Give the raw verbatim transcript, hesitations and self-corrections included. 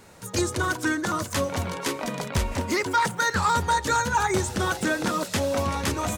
It's not enough. Oh. If I spend all my dollar, it's not enough. Oh. I know